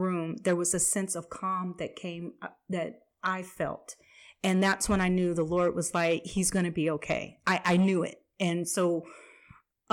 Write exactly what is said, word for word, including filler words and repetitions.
room, there was a sense of calm that came, that I felt. And that's when I knew the Lord was like, he's going to be okay. I, I knew it. And so